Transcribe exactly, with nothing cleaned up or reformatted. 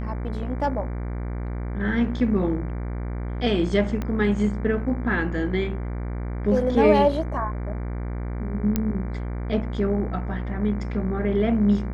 Rapidinho tá bom. Ai, que bom. É, já fico mais despreocupada, né? Ele não é Porque agitado. hum, é porque o apartamento que eu moro, ele é micro.